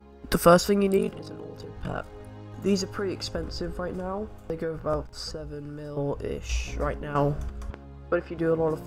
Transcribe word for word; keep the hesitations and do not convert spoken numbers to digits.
The first thing you need is an auto pet. These are pretty expensive right now. They go about seven mil ish right now. But if you do a lot of